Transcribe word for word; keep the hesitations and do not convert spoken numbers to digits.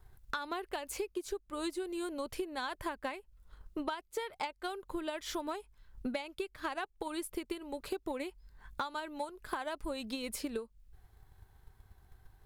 আমার কাছে কিছু প্রয়োজনীয় নথি না থাকায় বাচ্চার অ্যাকাউন্ট খোলার সময় ব্যাঙ্কে খারাপ পরিস্থিতির মুখে পড়ে আমার মন খারাপ হয়ে গিয়েছিল।